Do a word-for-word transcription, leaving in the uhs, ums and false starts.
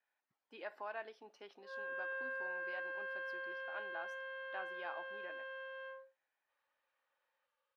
Die erforderlichen technischen Überprüfungen werden unverzüglich veranlasst, da Sie ja auch Niederländer